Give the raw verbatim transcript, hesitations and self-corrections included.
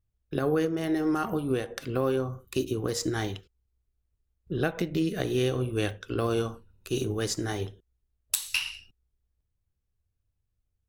Lawe mene ma oywek loyo ki i West Nile? Lucky Dee aye oywek loyo ki i West Nile.